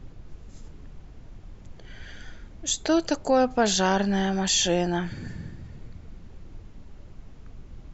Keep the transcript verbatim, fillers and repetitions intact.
что такое пожарная машина